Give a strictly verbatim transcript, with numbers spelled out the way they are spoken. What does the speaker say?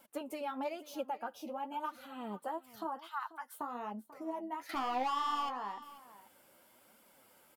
จริง ๆ ยังไม่ได้คิด แต่ก็คิดว่าเนี่ยแหละค่ะ จะขอถาม ปรึกษา เพื่อนนะคะว่า